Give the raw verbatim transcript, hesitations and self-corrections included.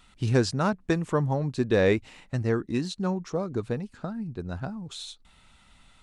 He has not been from home today, and there is no drug of any kind in the house."